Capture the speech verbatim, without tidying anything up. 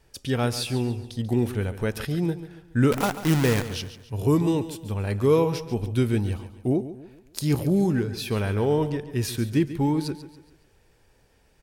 Inspiration qui gonfle la poitrine, le A émerge, remonte dans la gorge pour devenir O, qui roule sur la langue et se dépose